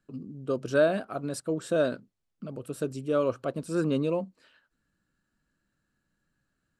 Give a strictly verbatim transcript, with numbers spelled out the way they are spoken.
dobře a dneska už se, nebo co se dřív dělalo špatně, co se změnilo.